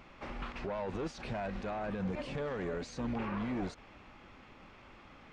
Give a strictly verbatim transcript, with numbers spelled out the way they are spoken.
While this cat died in the carrier, someone used